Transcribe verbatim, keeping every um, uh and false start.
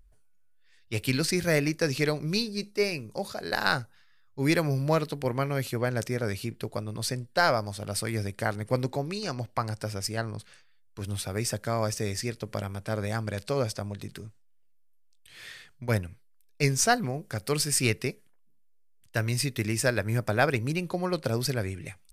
Y aquí los israelitas dijeron, Milliten, ojalá hubiéramos muerto por mano de Jehová en la tierra de Egipto, cuando nos sentábamos a las ollas de carne, cuando comíamos pan hasta saciarnos, pues nos habéis sacado a este desierto para matar de hambre a toda esta multitud. Bueno, en Salmo catorce siete también se utiliza la misma palabra y miren cómo lo traduce la Biblia.